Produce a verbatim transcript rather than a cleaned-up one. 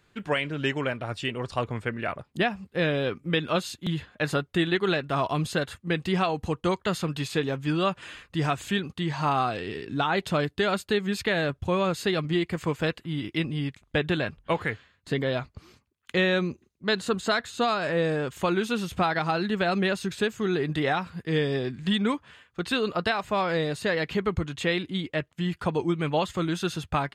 Branded Legoland, der har tjent otteogtredive komma fem milliarder. Ja, øh, men også i, altså det er Legoland, der har omsat, men de har jo produkter, som de sælger videre. De har film, de har øh, legetøj. Det er også det, vi skal prøve at se, om vi ikke kan få fat i ind i et bandeland. Okay. Tænker jeg. Øh, men som sagt, så øh, forlystelsesparker har aldrig været mere succesfulde, end de er øh, lige nu for tiden, og derfor øh, ser jeg kæmpe potentiale i, at vi kommer ud med vores forlystelsespark